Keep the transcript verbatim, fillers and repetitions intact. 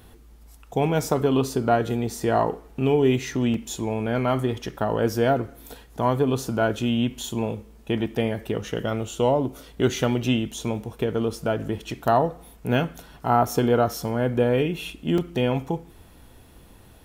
Como essa velocidade inicial no eixo Y, né, na vertical, é zero, então a velocidade Y que ele tem aqui ao chegar no solo, eu chamo de Y porque é a velocidade vertical, né? A aceleração é dez e o tempo